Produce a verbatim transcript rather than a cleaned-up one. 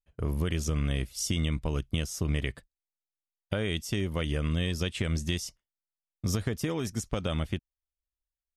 вырезанные в синем полотне сумерек. А эти военные зачем здесь? Захотелось господам офицерам